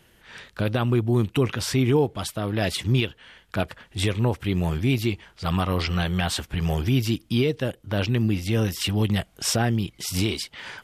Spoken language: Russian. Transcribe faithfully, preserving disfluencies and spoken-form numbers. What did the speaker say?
Когда мы будем только сырье поставлять в мир, как зерно в прямом виде, замороженное мясо в прямом виде, и это должны мы сделать сегодня сами здесь.